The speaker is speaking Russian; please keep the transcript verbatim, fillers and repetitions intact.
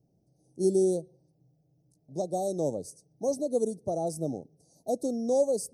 или благая новость. Можно говорить по-разному. Эту новость